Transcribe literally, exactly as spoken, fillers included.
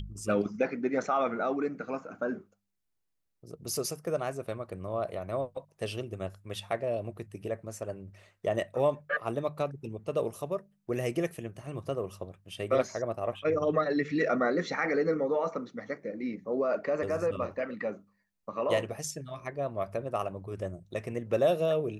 زودك الدنيا صعبه من الاول، انت خلاص قفلت. بس قصاد كده انا عايز افهمك ان هو يعني هو تشغيل دماغ، مش حاجه ممكن تجي لك مثلا. يعني هو علمك قاعده المبتدا والخبر، واللي هيجي لك في الامتحان المبتدا والخبر، مش هيجي لك حاجه بس ما تعرفش اي هو عنها. ما الف ليه ما الفش حاجه، لان الموضوع اصلا مش محتاج تاليف، هو كذا كذا يبقى بالظبط. هتعمل كذا، يعني فخلاص. بحس ان هو حاجه معتمده على مجهود انا، لكن البلاغه